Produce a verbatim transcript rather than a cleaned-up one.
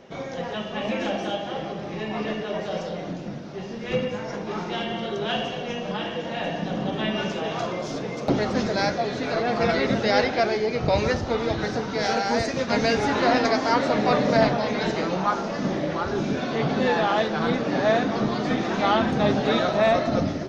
Operation चलाया था, उसी की तैयारी कर रही है कि कांग्रेस को भी ऑपरेशन किया जा रहा है। एमएलसी जो है लगातार संपर्क में है कांग्रेस के। देखिए राजनीति है, चुनाव नजदीक है।